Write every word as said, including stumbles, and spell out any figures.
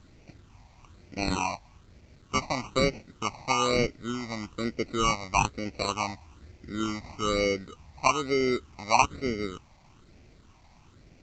You know, just in case before you even think that you have a vaccine program, you should probably vaccinate